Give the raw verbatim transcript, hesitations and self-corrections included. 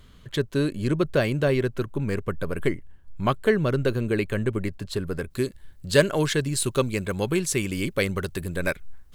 ஒரு லட்சத்து இருபத்து ஐந்தாயிரத்திற்கும் மேற்பட்டவர்கள் மக்கள் மருந்தகங்களை கண்டுபிடித்துச் செல்வதற்கு ஜன்ஔஷதி சுகம் என்ற மொபைல் செயலியை பயன்படுத்துகின்றனர்.